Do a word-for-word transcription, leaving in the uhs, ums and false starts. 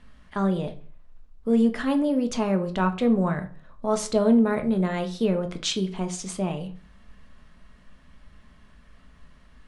Elliot, will you kindly retire with Doctor Moore, while Stone, Martin, and I hear what the chief has to say?